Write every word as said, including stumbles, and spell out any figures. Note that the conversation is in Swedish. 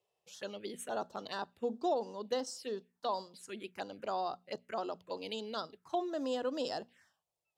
och visar att han är på gång. Och dessutom så gick han en bra, ett bra lopp gången innan. Kommer mer och mer.